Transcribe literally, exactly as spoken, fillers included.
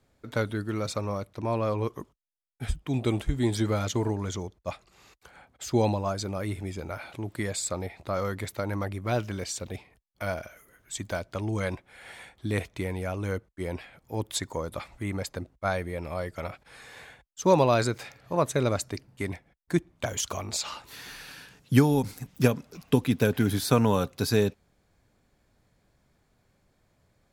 täytyy kyllä sanoa, että mä olen ollut tuntenut hyvin syvää surullisuutta suomalaisena ihmisenä lukiessani, tai oikeastaan enemmänkin vältellessäni ää, sitä, että luen lehtien ja lööppien otsikoita viimeisten päivien aikana. Suomalaiset ovat selvästikin kyttäyskansaa. Joo, ja toki täytyy siis sanoa, että se,